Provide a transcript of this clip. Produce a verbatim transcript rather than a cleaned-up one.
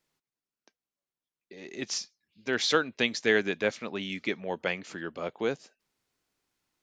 it's there's certain things there that definitely you get more bang for your buck with.